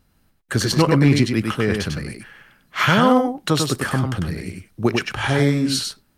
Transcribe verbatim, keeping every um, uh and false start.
because it's, it's not, not immediately clear to me. How does the company which pays